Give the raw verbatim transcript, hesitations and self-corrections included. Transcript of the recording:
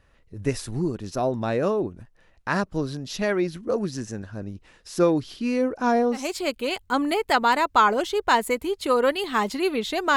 This wood is all my own. Apples and cherries, roses and honey. So here I'll... કહે છે કે અમને તમારા પાડોશી પાસેથી ચોરોની હાજરી વિશે